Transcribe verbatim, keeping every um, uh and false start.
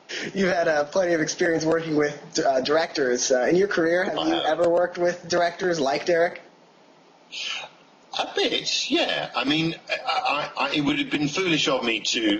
You've had uh, plenty of experience working with uh, directors. Uh, in your career, have you ever worked with directors like Derek? A bit, yeah. I mean, I, I, it would have been foolish of me to